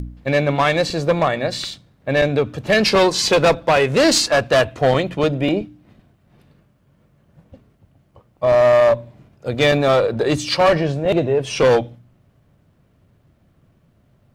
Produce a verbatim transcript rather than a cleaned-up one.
and then the minus is the minus, and then the potential set up by this at that point would be, uh, again, uh, its charge is negative, so